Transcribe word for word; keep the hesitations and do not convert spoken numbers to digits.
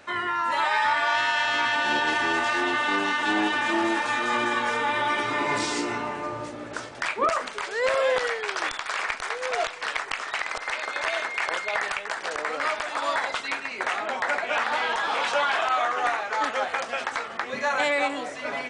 We got a couple C Ds